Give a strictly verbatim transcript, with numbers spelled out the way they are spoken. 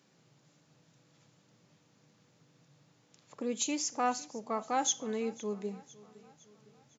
включи сказку какашку на ютубе